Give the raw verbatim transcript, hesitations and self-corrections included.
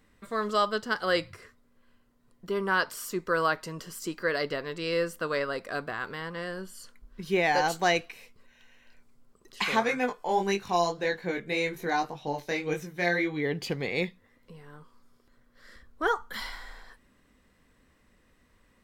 uniforms all the time. Like, they're not super locked into secret identities the way, like, a Batman is. Yeah, That's... like, sure. having them only called their code name throughout the whole thing was very weird to me. Yeah. Well,